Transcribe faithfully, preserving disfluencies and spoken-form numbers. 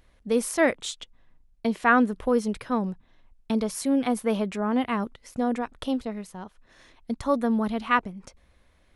They searched and found the poisoned comb, and as soon as they had drawn it out, Snowdrop came to herself and told them what had happened.